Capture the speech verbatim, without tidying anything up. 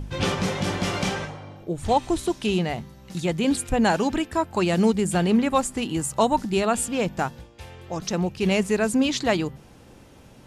U fokusu Kine, jedinstvena rubrika koja nudi zanimljivosti iz ovog dijela svijeta, o čemu Kinezi razmišljaju,